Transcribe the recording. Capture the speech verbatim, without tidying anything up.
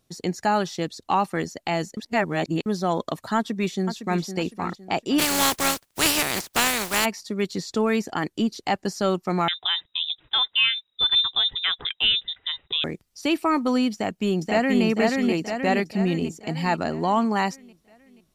and scholarships offers as a result of contributions, contributions from State Farm. At Eating Walbro, we hear inspiring rags to riches stories on each episode from our State Farm believes that being better neighbors creates better communities and have a long-lasting